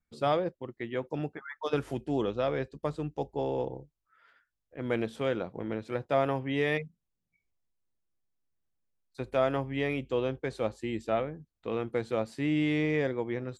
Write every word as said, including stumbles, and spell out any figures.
¿sabes? Porque yo como que vengo del futuro, ¿sabes? Esto pasa un poco en Venezuela. Pues en Venezuela estábamos bien, estábamos bien y todo empezó así, ¿sabes? Todo empezó así, el gobierno